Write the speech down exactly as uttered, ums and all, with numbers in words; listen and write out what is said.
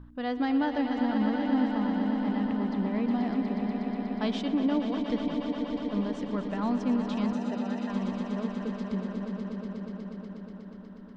But as my mother has not murdered my father and afterwards married my uncle, I shouldn't know what to think, unless it were balancing the chances of our having no good to do.